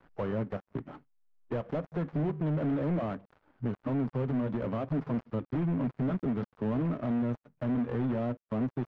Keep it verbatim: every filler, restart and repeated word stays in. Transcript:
Feuer gab. Der Platz der Knoten im M und A Markt. Wir schauen uns heute mal die Erwartungen von Strategen und Finanzinvestoren an das M und A-Jahr zwanzig